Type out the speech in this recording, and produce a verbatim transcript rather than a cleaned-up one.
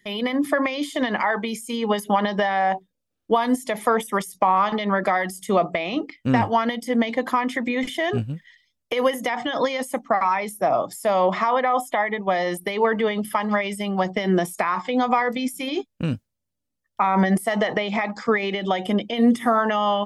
chain information, and R B C was one of the ones to first respond in regards to a bank mm. that wanted to make a contribution. Mm-hmm. It was definitely a surprise, though. So how it all started was they were doing fundraising within the staffing of R B C mm. um, and said that they had created like an internal